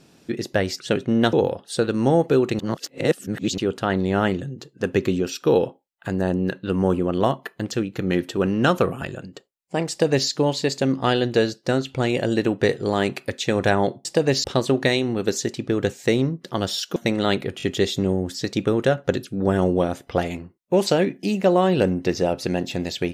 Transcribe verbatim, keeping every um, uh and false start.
is based, so it's not. So the more building, not if using your tiny island, the bigger your score, and then the more you unlock until you can move to another island. Thanks to this score system, Islanders does play a little bit like a chilled out to this puzzle game with a city builder theme on a score thing like a traditional city builder, but it's well worth playing. Also, Eagle Island deserves a mention this week.